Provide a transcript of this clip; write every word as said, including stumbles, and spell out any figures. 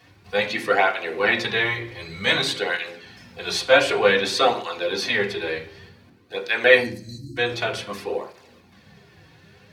Thank you for having your way today and ministering in a special way to someone that is here today that they may have been touched before.